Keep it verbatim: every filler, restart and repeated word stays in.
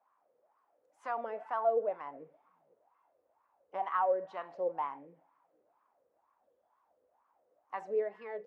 So my fellow women and our gentle men, as we are here